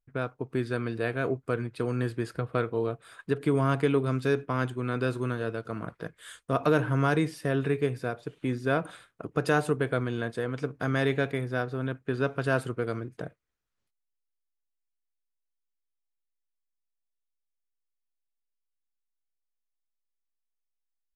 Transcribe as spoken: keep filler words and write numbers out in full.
पे आपको पिज्ज़ा मिल जाएगा, ऊपर नीचे उन्नीस बीस का फर्क होगा। जबकि वहाँ के लोग हमसे पाँच गुना दस गुना ज़्यादा कमाते हैं। तो अगर हमारी सैलरी के हिसाब से पिज्ज़ा पचास रुपए का मिलना चाहिए, मतलब अमेरिका के हिसाब से उन्हें पिज्ज़ा पचास रुपए का मिलता है।